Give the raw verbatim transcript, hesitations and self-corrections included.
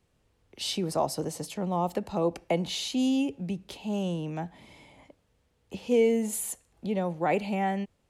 she was also the sister-in-law of the Pope, and she became his, you know, right hand